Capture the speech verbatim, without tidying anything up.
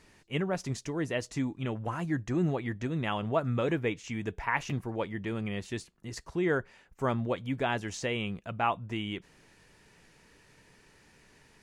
interesting stories as to, you know, why you're doing what you're doing now and what motivates you, the passion for what you're doing. And it's just, it's clear from what you guys are saying about the